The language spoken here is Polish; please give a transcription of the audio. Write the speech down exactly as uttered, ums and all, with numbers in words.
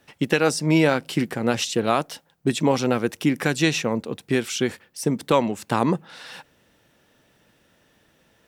I teraz mija kilkanaście lat, być może nawet kilkadziesiąt od pierwszych symptomów tam.